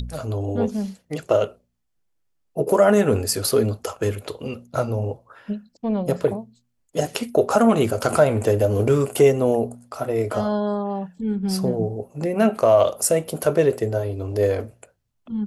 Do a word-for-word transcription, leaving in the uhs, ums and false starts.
あの、うんうん。やっぱ怒られるんですよ。そういうの食べると。んあの、え、そうなんやっぱり、いですか？や、結構カロリーが高いみたいで、あの、ルー系のカレーが。ああー、うんうんうん。そう。で、なんか、最近食べれてないので、うん